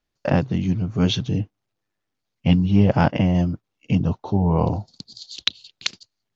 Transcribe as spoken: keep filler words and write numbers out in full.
at the university, and here I am in the choral.